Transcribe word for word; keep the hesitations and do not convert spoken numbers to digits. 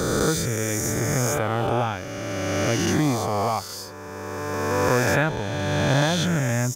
For example, imagine a man